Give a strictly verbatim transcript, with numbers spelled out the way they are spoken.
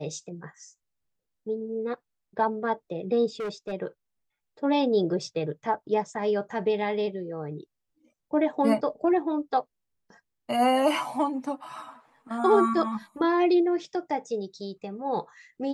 してます。みんな頑張って練習してる。トレーニングしてる。た野菜を食べられるように。これ本当、これ本当。えー、本当。本当、周りの人たちに聞いても、み